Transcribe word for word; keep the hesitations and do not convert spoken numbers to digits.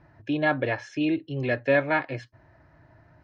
Argentina, Brasil, Inglaterra, España.